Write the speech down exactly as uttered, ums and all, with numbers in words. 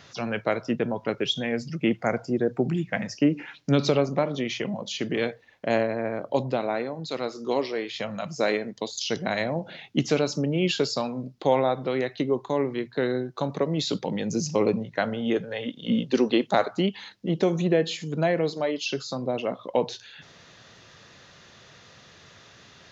strony Partii Demokratycznej, a z drugiej Partii Republikańskiej, no coraz bardziej się od siebie e, oddalają, coraz gorzej się nawzajem postrzegają i coraz mniejsze są pola do jakiegokolwiek kompromisu pomiędzy zwolennikami jednej i drugiej partii. I to widać w najrozmaitszych sondażach od